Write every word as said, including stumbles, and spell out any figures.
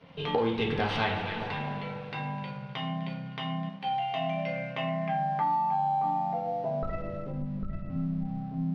置いてください。